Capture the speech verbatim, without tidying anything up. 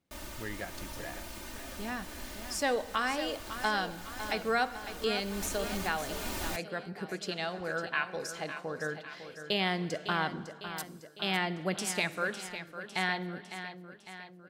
where you got to today. Yeah. So I um, I grew up in Silicon Valley. I grew up in Cupertino, where Apple's headquartered, and um, and went to Stanford, and